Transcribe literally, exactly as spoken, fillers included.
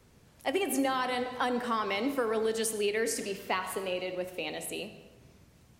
I think it's not an uncommon for religious leaders to be fascinated with fantasy.